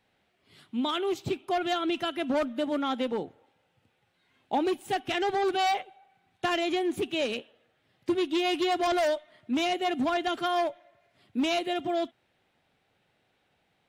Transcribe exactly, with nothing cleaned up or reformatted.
মানুষ ঠিক করবে আমি কাকে ভোট দেব না দেব। অমিত শাহ কেন বলবে তার এজেন্সিকে তুমি গিয়ে গিয়ে বলো মেয়েদের ভয় দেখাও, মেয়েদের উপর